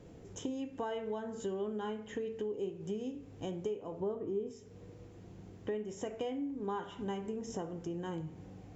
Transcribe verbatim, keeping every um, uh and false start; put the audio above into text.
T five one zero nine three two eight D and date of birth is twenty-second March nineteen seventy-nine.